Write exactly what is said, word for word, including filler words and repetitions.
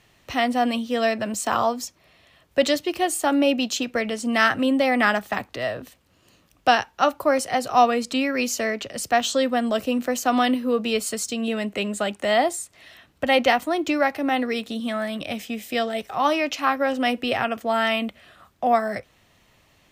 depends on the healer themselves. But just because some may be cheaper does not mean they are not effective. But, of course, as always, do your research, especially when looking for someone who will be assisting you in things like this. But I definitely do recommend Reiki healing if you feel like all your chakras might be out of line, or